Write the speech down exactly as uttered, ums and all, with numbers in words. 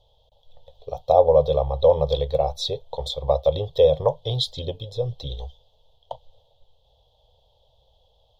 La tavola della Madonna delle Grazie, conservata all'interno, è in stile bizantino.